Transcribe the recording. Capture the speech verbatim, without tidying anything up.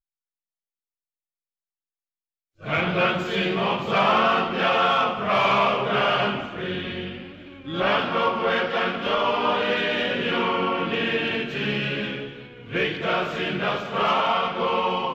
Tendency of Zambia, proud and free, land of wit and joy in unity, victors in the struggle.